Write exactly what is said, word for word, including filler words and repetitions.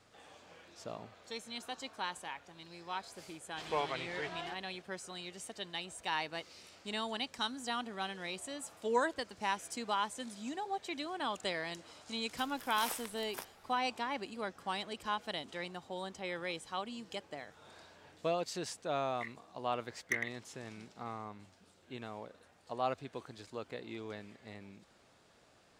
So, Jason, you're such a class act. I mean, we watched the piece on you. I mean, I know you personally. You're just such a nice guy. But, you know, when it comes down to running races, fourth at the past two Bostons, you know what you're doing out there. And, you know, you come across as a quiet guy, but you are quietly confident during the whole entire race. How do you get there? Well, it's just um, a lot of experience. And, um, you know, a lot of people can just look at you and, and